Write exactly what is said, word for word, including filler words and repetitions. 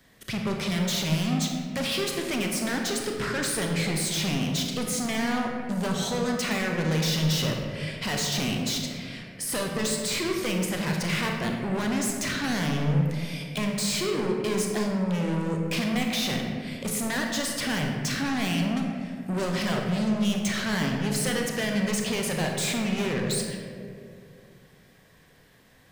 People can change, but here's the thing, it's not just the person who's changed, it's now the whole entire relationship has changed. So there's two things that have to happen. One is time, and two is a new connection. It's not just time. Time will help. You need time. You've said it's been, in this case, about two years.